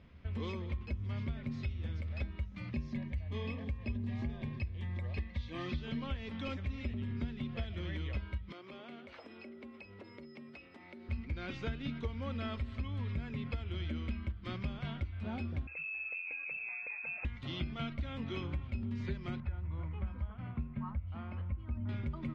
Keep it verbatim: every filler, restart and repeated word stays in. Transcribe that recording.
Changement et continue Nalibaloyo Mama Nazali komona flou Nalibaloyo Mama Ki makango, c'est makango